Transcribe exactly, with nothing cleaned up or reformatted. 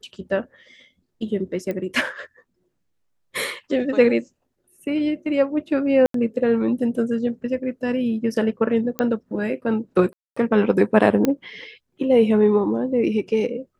chiquita y yo empecé a gritar. yo empecé a gritar. Sí, yo tenía mucho miedo, literalmente. Entonces yo empecé a gritar y yo salí corriendo cuando pude, cuando tuve el valor de pararme. Y le dije a mi mamá, le dije que,